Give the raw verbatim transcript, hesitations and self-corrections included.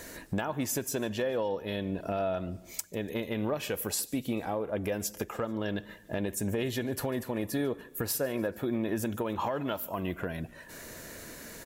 Now he sits in a jail in, um, in, in Russia for speaking out against the Kremlin and its invasion in twenty twenty-two, for saying that Putin isn't going hard enough on Ukraine.